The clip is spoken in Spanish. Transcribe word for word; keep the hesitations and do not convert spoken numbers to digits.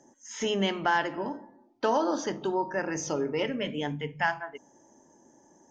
Sin embargo, todo se tuvo que resolver mediante tanda de